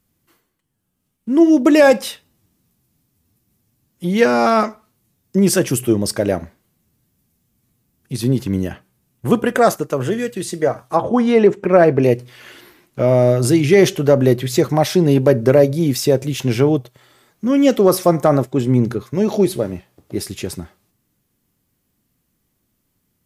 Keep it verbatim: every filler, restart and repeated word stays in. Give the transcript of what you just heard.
Ну, блядь, я не сочувствую москалям. Извините меня. Вы прекрасно там живете у себя. Охуели в край, блядь. Э, заезжаешь туда, блядь, у всех машины, ебать, дорогие, все отлично живут. Ну, нет у вас фонтана в Кузьминках. Ну и хуй с вами, если честно.